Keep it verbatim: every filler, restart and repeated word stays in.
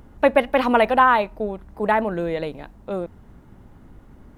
ไปไปไปทำอะไรก็ได้กูกูได้หมดเลยอะไรอย่างเงี้ยเออ